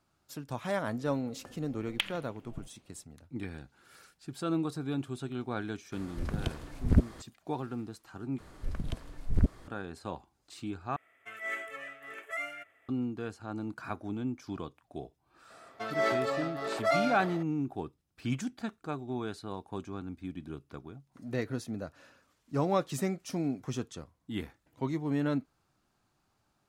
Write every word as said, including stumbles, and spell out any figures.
더 하향 안정시키는 노력이 필요하다고도 볼 수 있겠습니다. 예, 집 사는 것에 대한 조사 결과 알려주셨는데 음, 집과 관련돼서 다른 나라에서 지하 데 사는 가구는 줄었고 대신 집이 아닌 곳 비주택 가구에서 거주하는 비율이 늘었다고요? 네, 그렇습니다. 영화 기생충 보셨죠? 예. 거기 보면은